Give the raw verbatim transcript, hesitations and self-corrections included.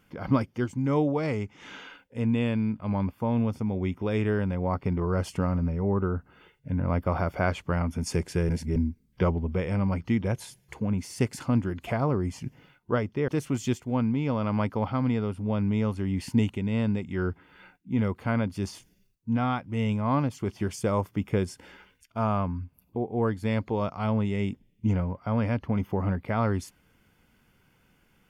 I'm like, there's no way. And then I'm on the phone with them a week later, and they walk into a restaurant and they order, and they're like, I'll have hash browns and six eggs and double the bacon. And I'm like, dude, that's twenty-six hundred calories right there. This was just one meal. And I'm like, oh, how many of those one meals are you sneaking in that you're, you know, kind of just not being honest with yourself? Because, um, or, or example, I only ate, you know, I only had twenty-four hundred calories.